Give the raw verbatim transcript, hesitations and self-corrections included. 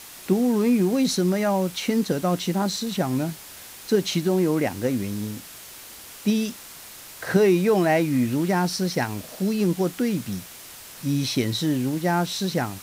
读《论语》为什么要牵扯到其他思想呢？这其中有两个原因。第一，可以用来与儒家思想呼应或对比，以显示儒家思想